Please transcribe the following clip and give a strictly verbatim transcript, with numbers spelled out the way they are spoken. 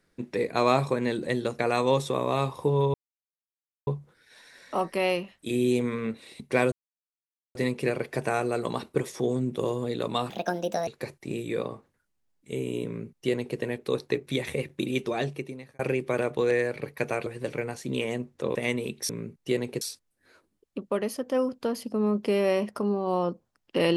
Te- abajo, en el, en los calabozos abajo. Ok. Y mm, claro, tienen que ir a rescatarla a lo más profundo y lo más recóndito del castillo. Y mm, tienen que tener todo este viaje espiritual que tiene Harry para poder rescatarla desde el Renacimiento, Fénix. mm, Tienen que... ¿Y por eso te gustó así como que es como el